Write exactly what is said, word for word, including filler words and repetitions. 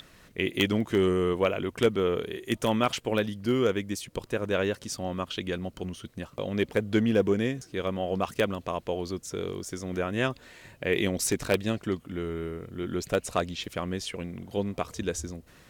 Et, et donc euh, voilà, le club euh, est en marche pour la Ligue deux avec des supporters derrière qui sont en marche également pour nous soutenir. On est près de deux mille abonnés, ce qui est vraiment remarquable hein, par rapport aux autres euh, aux saisons dernières. Et, et on sait très bien que le, le, le, le stade sera à guichet fermé sur une grande partie de la saison.